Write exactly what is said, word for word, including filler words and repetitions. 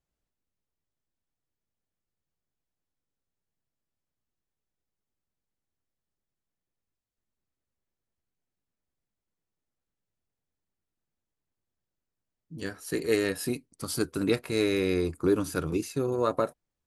Ya, sí, eh, sí. Entonces tendrías que incluir un servicio aparte